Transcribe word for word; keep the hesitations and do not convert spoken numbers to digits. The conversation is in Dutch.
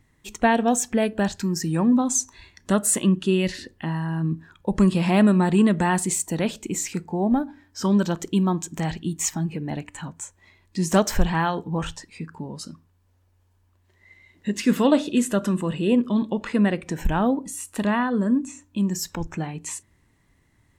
Zichtbaar was, blijkbaar toen ze jong was, dat ze een keer um, op een geheime marinebasis terecht is gekomen, zonder dat iemand daar iets van gemerkt had. Dus dat verhaal wordt gekozen. Het gevolg is dat een voorheen onopgemerkte vrouw stralend in de spotlights